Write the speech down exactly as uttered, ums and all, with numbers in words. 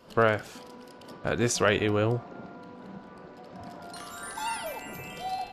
breath. At this rate, he will.